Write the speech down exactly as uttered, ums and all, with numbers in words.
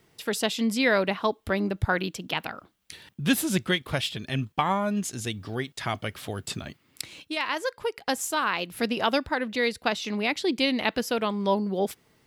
for session zero to help bring the party together? This is a great question, and bonds is a great topic for tonight. Yeah, as a quick aside, for the other part of Jerry's question, we actually did an episode on lone wolf